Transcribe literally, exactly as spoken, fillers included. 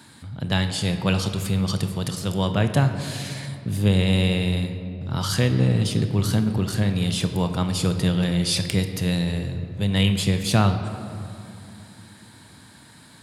עדיין שכל החטופים והחטופות יחזרו הביתה, והאחל שלכולכם וכולכן יהיה שבוע כמה שיותר שקט ונעים שאפשר.